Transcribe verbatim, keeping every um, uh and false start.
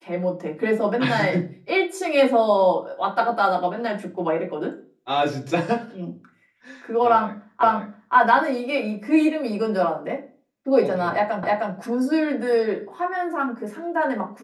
개 못해. 그래서 맨날 일 층에서 왔다 갔다 하다가 맨날 죽고 막 이랬거든? 아, 진짜? 응. 그거랑, 아, 아, 아 나는 이게, 이, 그 이름이 이건 줄 알았는데? 그거 있잖아. 약간, 약간 구슬들 화면상 그 상단에 막